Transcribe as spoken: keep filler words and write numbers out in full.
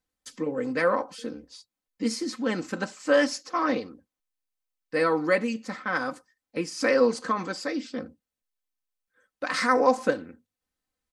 exploring their options. This is when, for the first time, they are ready to have a sales conversation. But how often